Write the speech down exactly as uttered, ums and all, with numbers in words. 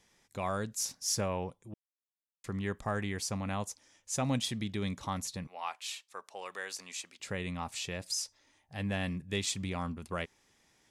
guards. So from your party or someone else, someone should be doing constant watch for polar bears, and you should be trading off shifts. And then they should be armed with rifles.